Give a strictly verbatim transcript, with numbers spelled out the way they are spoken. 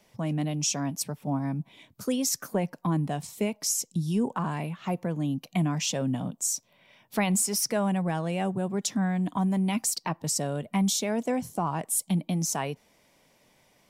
employment insurance reform, please click on the Fix U I hyperlink in our show notes. Francisco and Aurelia will return on the next episode and share their thoughts and insights